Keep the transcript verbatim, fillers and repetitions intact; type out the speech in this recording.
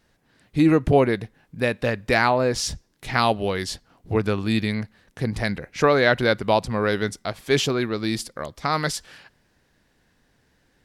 He reported that the Dallas Cowboys were the leading contender. Shortly after that, the Baltimore Ravens officially released Earl Thomas.